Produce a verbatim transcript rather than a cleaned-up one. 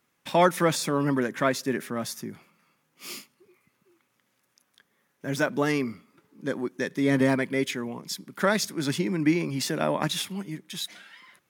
hard for us to remember that Christ did it for us too. There's that blame that w- that the Adamic nature wants. But Christ was a human being. He said, I, I just want you, just